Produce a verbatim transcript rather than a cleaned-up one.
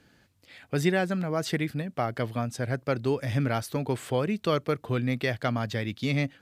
वज़ीर-ए-आज़म नवाज शरीफ ने पाक अफ़गान सरहद पर दो अहम रास्तों को फौरी तौर पर खोलने के अहकाम जारी किए हैं।